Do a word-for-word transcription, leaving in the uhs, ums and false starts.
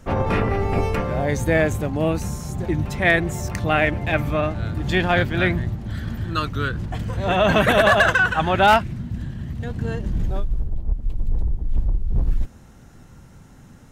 Guys, that's the most intense climb ever. Yeah. Eugene, how are you feeling? Not good. uh, Amoda? No good. No.